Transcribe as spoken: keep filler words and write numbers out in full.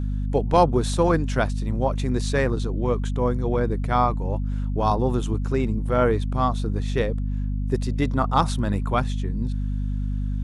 But Bob was so interested in watching the sailors at work stowing away the cargo while others were cleaning various parts of the ship that he did not ask many questions.